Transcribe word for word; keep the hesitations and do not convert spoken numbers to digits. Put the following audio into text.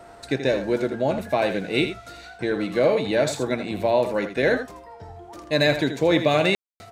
Let's get that withered one, five and eight. Here we go. Yes, we're going to evolve right there. And after Toy Bonnie,